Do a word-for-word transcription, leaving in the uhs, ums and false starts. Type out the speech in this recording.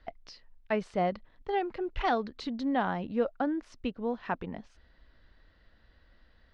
I said that I am compelled to deny your unspeakable happiness.